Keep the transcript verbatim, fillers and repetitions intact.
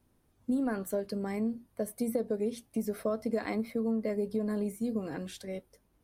Niemand sollte meinen, dass dieser Bericht die sofortige Einführung der Regionalisierung anstrebt.